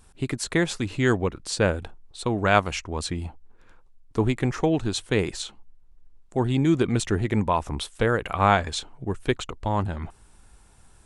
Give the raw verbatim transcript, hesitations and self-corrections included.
He could scarcely hear what it said, so ravished was he, though he controlled his face, for he knew that Mister Higginbotham's ferret eyes were fixed upon him.